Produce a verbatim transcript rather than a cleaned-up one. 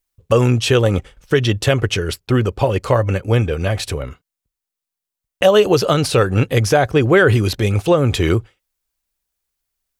bone-chilling, frigid temperatures through the polycarbonate window next to him. Elliot was uncertain exactly where he was being flown to,